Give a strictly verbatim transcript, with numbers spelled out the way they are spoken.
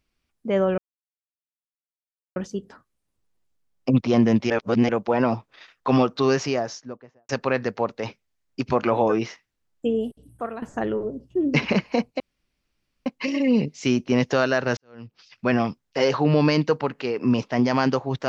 de dolorcito. Entiendo, entiendo, pues, Nero. Bueno, como tú decías, lo que se hace por el deporte y por los hobbies. Sí, por la salud. Sí, tienes toda la razón. Bueno, te dejo un momento porque me están llamando justo